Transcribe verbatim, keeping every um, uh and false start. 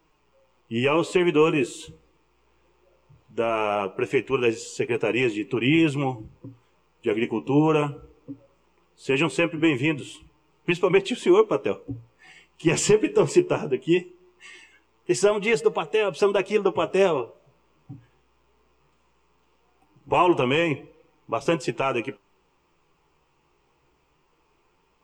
e aos servidores da Prefeitura, das Secretarias de Turismo, de Agricultura. Sejam sempre bem-vindos, principalmente o senhor, Patel, que é sempre tão citado aqui. Precisamos disso do Patel, precisamos daquilo do Patel. Paulo também, bastante citado aqui.